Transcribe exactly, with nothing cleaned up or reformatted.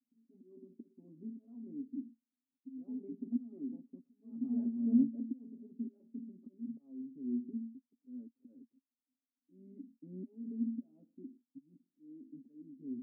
comeu das pessoas, literalmente. Realmente uma como se fosse uma raiva, né? É pronto, como se virasse tipo um canibal, entendeu? Certo, certo. E não deixasse de ser inteligente.